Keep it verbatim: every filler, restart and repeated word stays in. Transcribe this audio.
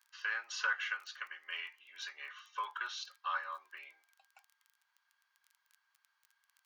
Thin sections can be made using a focused ion beam.